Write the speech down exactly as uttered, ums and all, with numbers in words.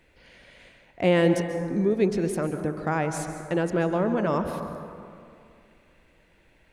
and moving to the sound of their cries. And as my alarm went off,